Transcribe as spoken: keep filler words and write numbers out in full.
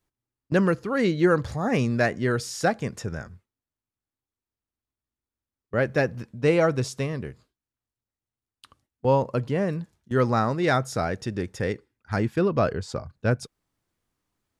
Number three, you're implying that you're second to them, right? That they are the standard. Well, again, you're allowing the outside to dictate how you feel about yourself. That's